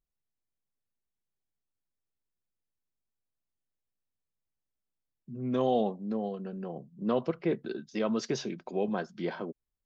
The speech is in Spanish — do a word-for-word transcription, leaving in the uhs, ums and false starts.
No, no, no, no, no, porque eh, digamos que soy como más vieja